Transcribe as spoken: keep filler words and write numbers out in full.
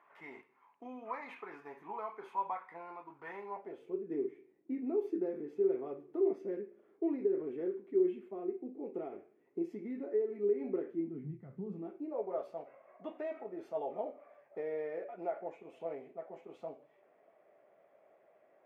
que o ex-presidente Lula é uma pessoa bacana, do bem, uma pessoa de Deus. E não se deve ser levado tão a sério um líder evangélico que hoje fale o contrário. Em seguida, ele lembra que em dois mil e quatorze, na inauguração do Templo de Salomão, é, na, construção, na construção